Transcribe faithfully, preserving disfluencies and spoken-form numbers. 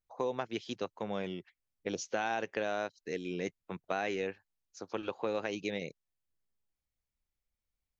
juegos más viejitos como el, el StarCraft, el Age of Empires. Esos fueron los juegos ahí que me...